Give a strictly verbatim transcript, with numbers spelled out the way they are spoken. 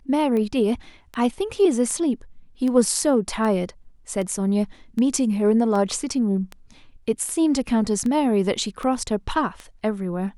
"Mary, dear, I think he is asleep. He was so tired," said Sonia, meeting her in the large sitting room. It seemed to Countess Mary that she crossed her path everywhere.